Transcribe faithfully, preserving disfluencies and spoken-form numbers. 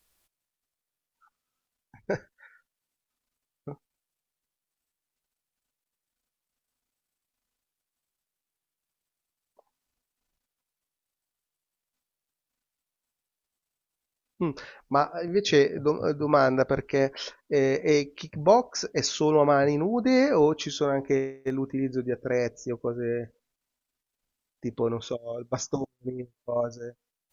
Mm, Ma invece do- domanda perché eh, è kickbox è solo a mani nude o ci sono anche l'utilizzo di attrezzi o cose tipo, non so, bastoni, cose?